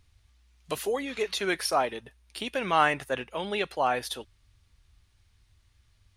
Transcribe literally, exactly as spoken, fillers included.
Before you get too excited, keep in mind that it only applies to